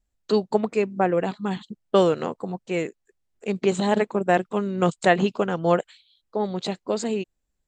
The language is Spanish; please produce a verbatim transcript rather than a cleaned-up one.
tú como que valoras más todo, ¿no? Como que empiezas a recordar con nostalgia y con amor como muchas cosas